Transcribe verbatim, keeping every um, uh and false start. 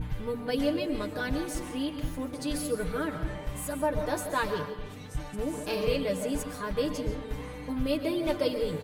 मुंबईअ में मकानी स्ट्रीट फूड जी सुरहाण ज़बरदस्त आहे। मूं अहिड़े लज़ीज़ खाधे जी उमेद ई न कई हुई।